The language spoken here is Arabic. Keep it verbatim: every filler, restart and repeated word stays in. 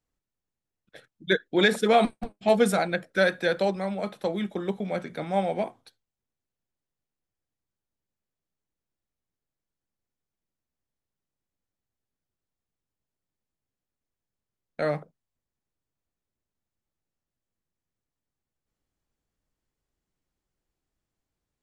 ل- ولسه بقى محافظ على انك ت- ت- تقعد معاهم وقت طويل كلكم وهتتجمعوا مع بعض. اه.